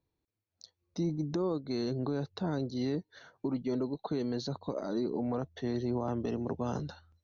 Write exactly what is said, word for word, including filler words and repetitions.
Dig Dog ngo yatangiye urugendo rwo kwemeza ko ari umuraperi wa mbere mu Rwanda.